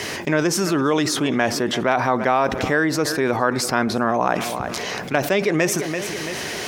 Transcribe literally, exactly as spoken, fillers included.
You know, this is a really sweet message about how God carries us through the hardest times in our life. But I think it misses